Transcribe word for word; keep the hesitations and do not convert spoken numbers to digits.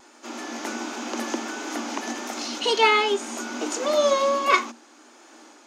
Hey guys, it's me!